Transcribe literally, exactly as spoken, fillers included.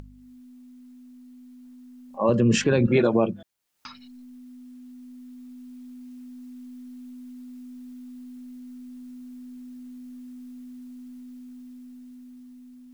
اه دي مشكلة كبيرة برضه.